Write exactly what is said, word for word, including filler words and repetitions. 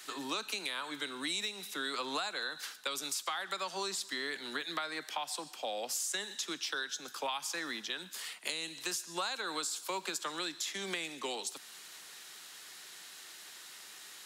looking at, we've been reading through a letter that was inspired by the Holy Spirit and written by the Apostle Paul, sent to a church in the Colossae region. And this letter was focused on really two main goals.